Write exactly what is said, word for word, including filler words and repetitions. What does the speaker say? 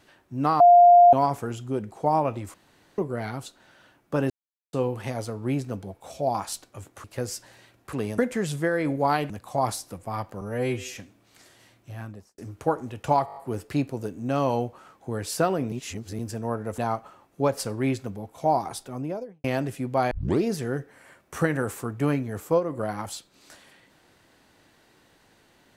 Not only offers good quality photographs, but it also has a reasonable cost of, because printers vary wide in the cost of operation. And it's important to talk with people that know who are selling these machines in order to find out what's a reasonable cost. On the other hand, if you buy a laser printer for doing your photographs,